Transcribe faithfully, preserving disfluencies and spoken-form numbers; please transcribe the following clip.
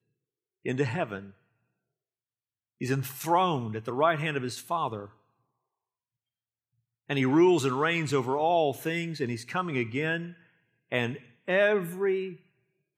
into heaven. He's enthroned at the right hand of His Father. And He rules and reigns over all things, and He's coming again. And every